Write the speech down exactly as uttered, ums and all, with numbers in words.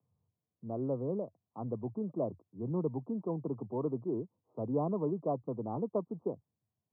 நல்ல வேளை அந்த புக்கிங் கிளார்க் என்னோட புக்கிங் கவுண்டருக்கு போறதுக்கு சரியான வழி காட்டினதுனால தப்பிச்சேன்.